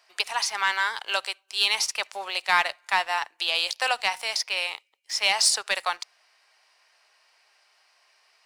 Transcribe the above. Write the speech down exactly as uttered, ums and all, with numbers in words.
empieza la semana lo que tienes que publicar cada día. Y esto lo que hace es que seas súper consciente